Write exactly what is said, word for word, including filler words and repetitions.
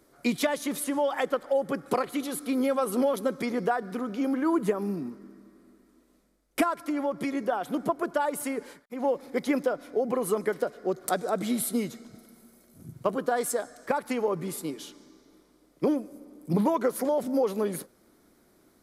И чаще всего этот опыт практически невозможно передать другим людям. Как ты его передашь? Ну, попытайся его каким-то образом как-то вот объяснить. Попытайся. Как ты его объяснишь? Ну, много слов можно использовать.